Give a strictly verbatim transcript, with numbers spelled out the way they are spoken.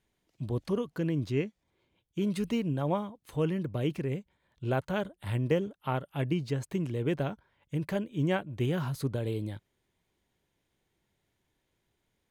ᱵᱚᱛᱚᱨᱚᱜ ᱠᱟᱹᱱᱟᱹᱧ ᱡᱮ ᱤᱧ ᱡᱩᱫᱤ ᱱᱟᱣᱟ ᱯᱷᱚᱞᱮᱱᱰ ᱵᱟᱭᱤᱠ ᱨᱮ ᱞᱟᱛᱟᱨ ᱦᱮᱹᱱᱰᱮᱞ ᱟᱨ ᱟᱹᱰᱤ ᱡᱟᱹᱥᱛᱤᱧ ᱞᱮᱣᱮᱫᱟ ᱮᱱᱠᱷᱟᱱ ᱤᱧᱟᱹᱜ ᱫᱮᱭᱟ ᱦᱟᱹᱥᱩ ᱫᱟᱲᱮᱭᱟᱧᱟ ᱾